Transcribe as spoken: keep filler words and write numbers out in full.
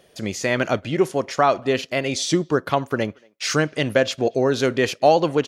sesame salmon, a beautiful trout dish, and a super comforting shrimp and vegetable orzo dish, all of which